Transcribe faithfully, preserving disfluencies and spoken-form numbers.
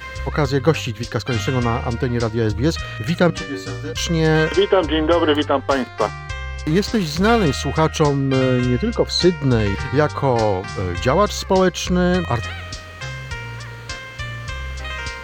okazję gościć Witka Skoniecznego na antenie Radia S B S. Witam Ciebie serdecznie. Witam, dzień dobry, witam Państwa. Jesteś znany słuchaczom nie tylko w Sydney jako działacz społeczny, art-